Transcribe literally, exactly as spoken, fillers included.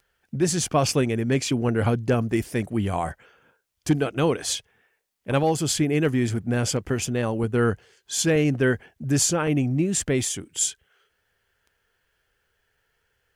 This is puzzling, and it makes you wonder how dumb they think we are to not notice. And I've also seen interviews with NASA personnel where they're saying they're designing new spacesuits